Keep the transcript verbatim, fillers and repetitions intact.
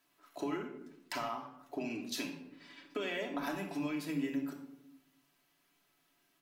골다공증. 뼈에 많은 구멍이 생기는 그